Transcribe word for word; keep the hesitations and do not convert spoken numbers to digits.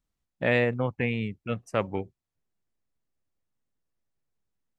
É, não tem tanto sabor.